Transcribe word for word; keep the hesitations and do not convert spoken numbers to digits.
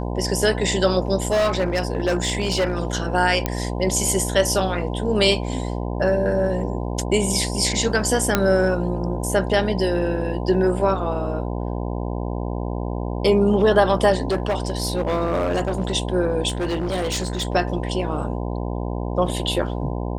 Parce que c'est vrai que je suis dans mon confort, j'aime bien là où je suis, j'aime mon travail, même si c'est stressant et tout, mais euh, des discussions comme ça, ça me, ça me permet de, de me voir euh, et m'ouvrir davantage de portes sur euh, la personne que je peux, je peux devenir et les choses que je peux accomplir euh, dans le futur.